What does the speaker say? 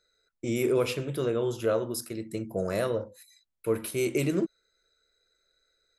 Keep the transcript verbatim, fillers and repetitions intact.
E eu achei muito legal os diálogos que ele tem com ela, porque ele não